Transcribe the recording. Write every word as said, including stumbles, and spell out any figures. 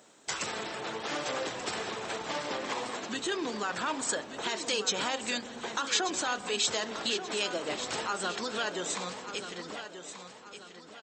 Bütün bunlar hamısı həftə içi hər gün axşam saat beşdən yeddiyə qədər Azadlıq Radyosunun efirində.